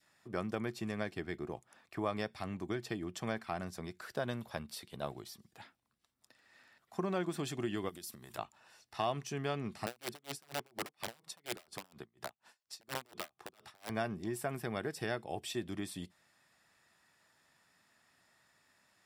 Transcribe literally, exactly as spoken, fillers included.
면담을 진행할 계획으로 교황의 방북을 재요청할 가능성이 크다는 관측이 나오고 있습니다. 코로나십구 소식으로 이어가겠습니다. 다음 주면 단계적인 생활법으로 방역체계가 전환됩니다. 지금보다 보다 다양한 일상생활을 제약 없이 누릴 수 있